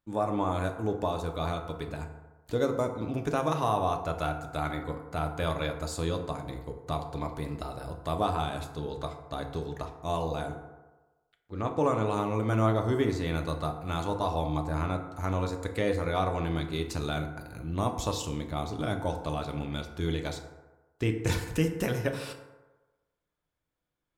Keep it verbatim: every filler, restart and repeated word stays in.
varmaan lupaus, joka on helppo pitää. Mun pitää vähän avaa tätä, että tää, niinku, tää teoria, tässä on jotain niinku, tarttumapintaa, tai ottaa vähän edes tuulta tai tuulta alleen. Kun Napoleonillahan oli mennyt aika hyvin siinä tota, nämä sotahommat, ja hän, hän oli sitten keisari arvonimenkin itselleen napsassu, mikä on silleen kohtalaisen mun mielestä tyylikäs titteli. titteli.